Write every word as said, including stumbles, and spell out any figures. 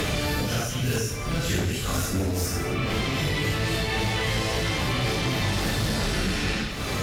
Und das alles natürlich kostenlos.